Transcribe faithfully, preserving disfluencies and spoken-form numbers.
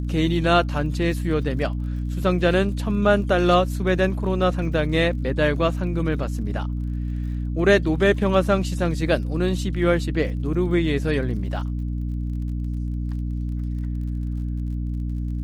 개인이나 단체에 수여되며 수상자는 천만 달러 스웨덴 코로나 상당의 메달과 상금을 받습니다. 올해 노벨 평화상 시상식은 오는 십이월 십일 노르웨이에서 열립니다.